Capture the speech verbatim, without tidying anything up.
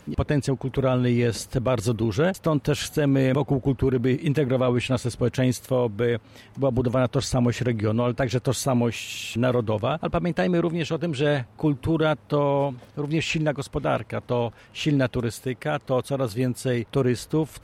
Potencjał kulturalny jest bardzo duży, stąd też chcemy wokół kultury, by integrowały się nasze społeczeństwo, by była budowana tożsamość regionu, ale także tożsamość narodowa. Ale pamiętajmy również o tym, że kultura to również silna gospodarka, to silna turystyka, to coraz więcej turystów,